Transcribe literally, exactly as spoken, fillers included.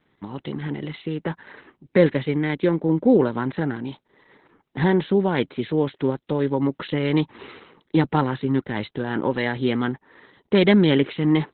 Mä otin hänelle siitä. Pelkäsin näet jonkun kuulevan sanani. Hän suvaitsi suostua toivomukseeni ja palasi nykäistyään ovea hieman. Teidän mieliksenne,